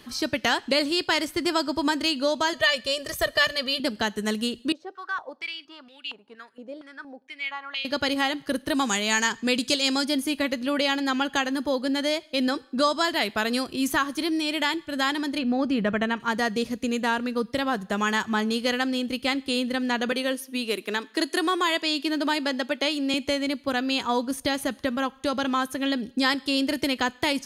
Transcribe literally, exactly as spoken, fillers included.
ആവശ്യപ്പെട്ട് ഡൽഹി പരിസ്ഥിതി വകുപ്പ് മന്ത്രി ഗോപാൽ റായ് കേന്ദ്ര സർക്കാരിന് വീണ്ടും കത്ത് നൽകി. വിഷപ്പുക ഉത്തരേന്ത്യയെ മൂടിയിരിക്കുന്നു. ഇതിൽ നിന്നും മുക്തി നേടാനുള്ള ഏക പരിഹാരം കൃത്രിമ മഴയാണ്. മെഡിക്കൽ എമർജൻസി ഘട്ടത്തിലൂടെയാണ് നമ്മൾ കടന്നു പോകുന്നത് എന്നും ഗോപാൽ റായ് പറഞ്ഞു. ഈ സാഹചര്യം നേരിടാൻ പ്രധാനമന്ത്രി മോദി ഇടപെടണം. അത് അദ്ദേഹത്തിന്റെ ധാർമ്മിക ഉത്തരവാദിത്തമാണ്. മലിനീകരണം നിയന്ത്രിക്കാൻ കേന്ദ്രം നടപടികൾ സ്വീകരിക്കണം. കൃത്രിമ മഴ പെയ്യ്ക്കുന്നതുമായി ബന്ധപ്പെട്ട് ഇന്നത്തേതിന് പുറമെ ഓഗസ്റ്റ്, സെപ്റ്റംബർ, ഒക്ടോബർ മാസങ്ങളിലും ഞാൻ കേന്ദ്രത്തിന് കത്തയച്ചു